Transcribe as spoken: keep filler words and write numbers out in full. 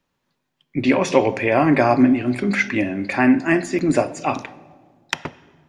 Die Osteuropäer gaben in ihren fünf Spielen keinen einzigen Satz ab.